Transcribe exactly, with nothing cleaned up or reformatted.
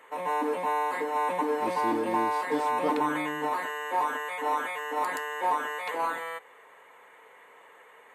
This is this button.